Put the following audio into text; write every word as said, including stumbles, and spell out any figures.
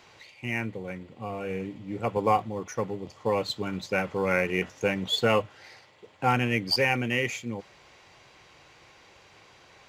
handling. Uh, you have a lot more trouble with crosswinds, that variety of things. So on an examinational